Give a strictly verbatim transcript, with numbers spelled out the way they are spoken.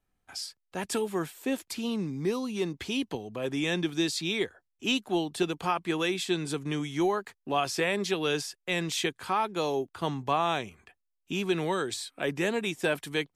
That's over fifteen million people by the end of this year, equal to the populations of New York, Los Angeles, and Chicago combined. Even worse, identity theft victims